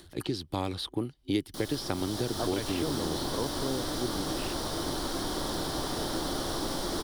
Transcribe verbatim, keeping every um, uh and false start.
أکِس بالس کُن ییٚتہِ پٮ۪ٹھٕ سمندر بوزنہٕ